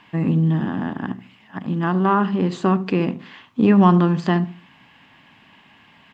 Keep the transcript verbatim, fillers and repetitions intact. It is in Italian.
in, in Allah, e so che io quando mi sento